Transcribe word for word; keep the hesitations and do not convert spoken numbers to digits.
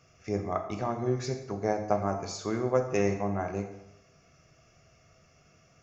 firma igakülgselt tugevdamaks sujuva teekonna